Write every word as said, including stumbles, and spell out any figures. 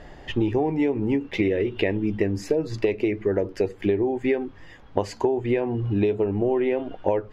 Nihonium nuclei can be themselves decay products of flerovium, moscovium, livermorium, or